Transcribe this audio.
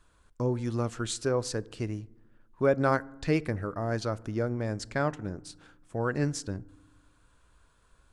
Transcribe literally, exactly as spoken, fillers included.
"Oh, you love her still," said Kitty, who had not taken her eyes off the young man's countenance for an instant.